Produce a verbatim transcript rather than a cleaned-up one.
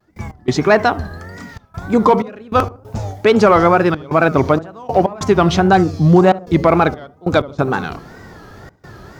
bicicleta, i un cop hi arriba, penja la gabardina i el barret al penjador o va vestit amb xandall modern i per marcar un cap de setmana.